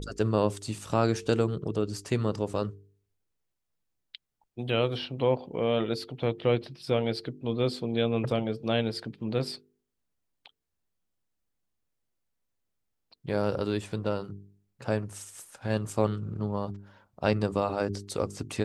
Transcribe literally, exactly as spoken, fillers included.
halt immer auf die Fragestellung oder das Thema drauf an. Ja, das stimmt auch. Äh, es gibt halt Leute, die sagen, es gibt nur das und die anderen sagen, es, nein, es gibt nur das. Ja, also ich bin dann kein Fan von nur eine Wahrheit zu akzeptieren.